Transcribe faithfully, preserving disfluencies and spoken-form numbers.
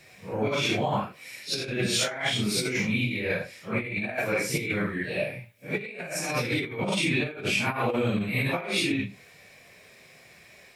or what you want. So the distractions of social media or maybe Netflix take over your day. Maybe that sounds like you, but I want you to know that you're not alone and invite you to